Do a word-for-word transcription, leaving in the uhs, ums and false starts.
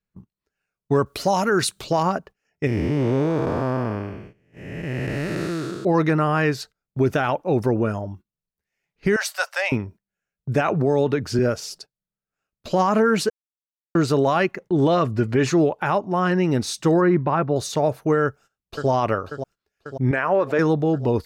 where plotters plot and organize without overwhelm. Here's the thing, that world exists. Plotters alike love the visual outlining and story Bible software Plotter, now available both